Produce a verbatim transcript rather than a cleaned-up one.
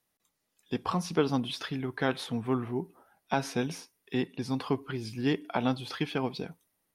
Les principales industries locales sont Volvo, Ahlsells et les entreprises liées à l'industrie ferroviaire.